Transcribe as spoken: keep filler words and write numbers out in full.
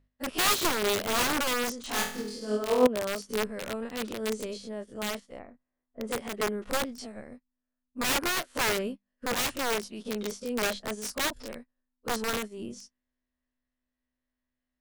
Occasionally, Alondra was attracted to the Lowell Mills through her own idealization of life there, as it had been reported to her. Margaret Foley, who afterwards became distinguished as a sculptor, was one of these.